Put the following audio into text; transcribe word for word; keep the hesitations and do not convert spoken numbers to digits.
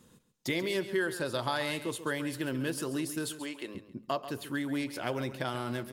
Damian Pierce has a high ankle sprain. He's going to miss at least this week and up to three weeks. I wouldn't count on him